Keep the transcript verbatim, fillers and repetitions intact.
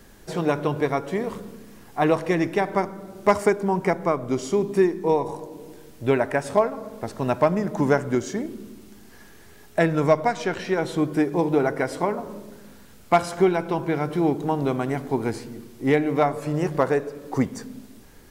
de la température, alors qu'elle est capa- parfaitement capable de sauter hors de la casserole, parce qu'on n'a pas mis le couvercle dessus, elle ne va pas chercher à sauter hors de la casserole parce que la température augmente de manière progressive. Et elle va finir par être cuite.